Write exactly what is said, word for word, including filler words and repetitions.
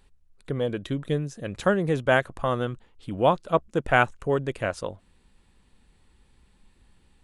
commanded Tubekins, and turning his back upon them, he walked up the path toward the castle.